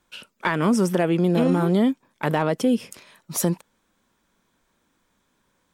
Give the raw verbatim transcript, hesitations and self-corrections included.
Áno, so zdravými normálne. Mm. A dávate ich? Sem